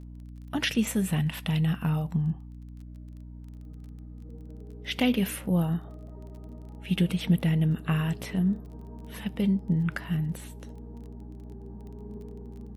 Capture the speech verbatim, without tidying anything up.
und schließe sanft deine Augen. Stell dir vor, wie du dich mit deinem Atem verbinden kannst.